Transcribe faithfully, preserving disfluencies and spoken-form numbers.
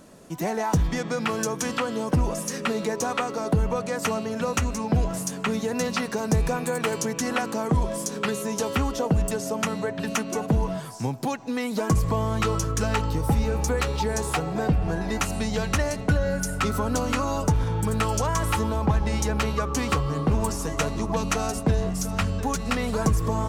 Me tell ya, baby, me love it when you're close. Me get a bag of girl, but guess what? Me love you the most. We energy connect and girl, you're pretty like a rose. Me see your future with your summer ready to propose. Me put me on span you like your favorite dress, and make my lips be your necklace. If I know you, me no want see nobody, yeah me happy, yeah me know say that you a cause this. Put me on span.